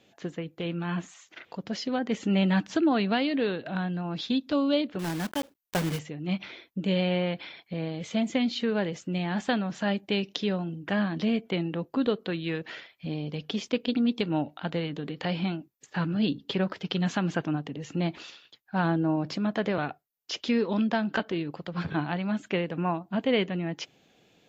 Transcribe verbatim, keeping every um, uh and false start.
続いています。今年はですね、夏もいわゆるあのヒートウェーブがなかったんですよね。で、えー、先々週はですね、朝の最低気温が れいてんろくどという、えー、歴史的に見てもアデレードで大変寒い記録的な寒さとなってですね、あの巷では地球温暖化という言葉がありますけれども、アデレードには地